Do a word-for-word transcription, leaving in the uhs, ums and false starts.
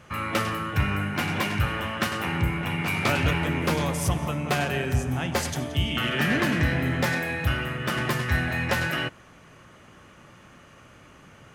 Looking for something that is nice to eat. Mm.